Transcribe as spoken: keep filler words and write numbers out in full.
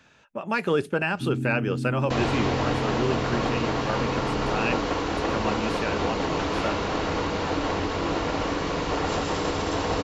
Well, Michael, it's been absolutely fabulous. I know how busy you are, so I really appreciate you carving out some time to come on U C I Watch.